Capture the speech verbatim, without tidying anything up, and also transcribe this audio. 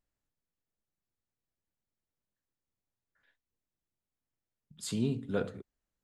Sí, lo-